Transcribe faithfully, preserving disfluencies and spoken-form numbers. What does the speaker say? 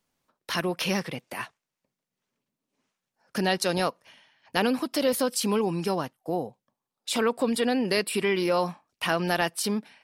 바로 계약을 했다. 그날 저녁 나는 호텔에서 짐을 옮겨왔고 셜록 홈즈는 내 뒤를 이어 다음 날 아침